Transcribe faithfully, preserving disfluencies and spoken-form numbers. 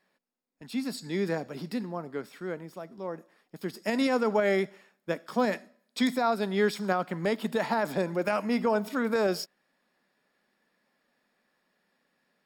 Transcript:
And Jesus knew that, but he didn't want to go through it. And he's like, Lord, if there's any other way that Clint, two thousand years from now, can make it to heaven without me going through this,